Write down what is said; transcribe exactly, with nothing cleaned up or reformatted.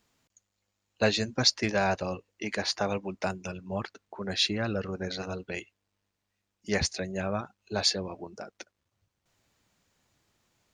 La gent vestida de dol i que estava al voltant del mort coneixia la rudesa del vell, i estranyava la seua bondat.